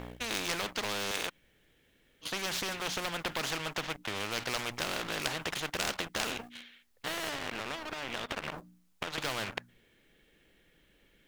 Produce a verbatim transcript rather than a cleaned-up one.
y el otro eh, sigue siendo solamente parcialmente efectivo, o sea que la mitad de la gente que se trata y tal eh, lo logra y la otra no, básicamente.